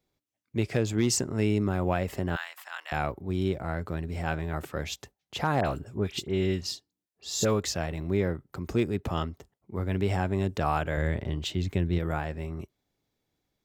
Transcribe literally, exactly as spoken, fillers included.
because recently my wife and I found out we are going to be having our first child, which is so exciting. We are completely pumped. We're going to be having a daughter, and she's going to be arriving